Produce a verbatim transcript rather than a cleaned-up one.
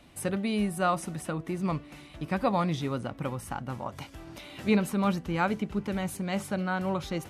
Srbiji za osobe sa autizmom i kakav oni život zapravo sada vode. Vi nam se možete javiti putem es em esa na nula šest